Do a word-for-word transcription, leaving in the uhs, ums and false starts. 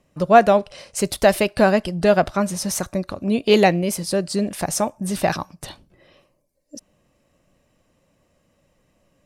droit. Donc, c'est tout à fait correct de reprendre, c'est ça, certains contenus et l'amener, c'est ça, d'une façon différente.